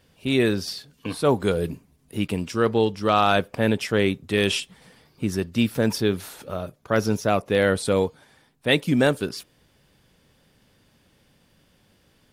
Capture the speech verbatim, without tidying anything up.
He is so good. He can dribble, drive, penetrate, dish. He's a defensive uh, presence out there. So thank you, Memphis.